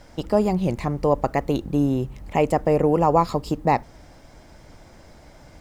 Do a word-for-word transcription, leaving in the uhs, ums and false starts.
ก็ยังเห็นทำตัวปกติดีใครจะไปรู้ล่ะว่าเขาคิดแบบ